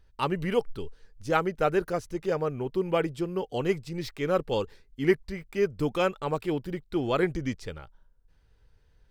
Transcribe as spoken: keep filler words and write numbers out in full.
আমি বিরক্ত যে আমি তাদের কাছ থেকে আমার নতুন বাড়ির জন্য অনেক জিনিস কেনার পর ইলেকট্রিকের দোকান আমাকে অতিরিক্ত ওয়ারেন্টি দিচ্ছে না।